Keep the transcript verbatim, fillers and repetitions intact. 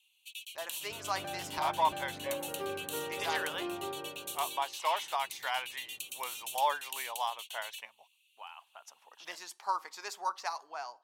that if things like this happen... I bought Paris Campbell. Exactly. Did you really? Uh, my star stock strategy was largely a lot of Paris Campbell. Wow, that's unfortunate. This is perfect. So this works out well.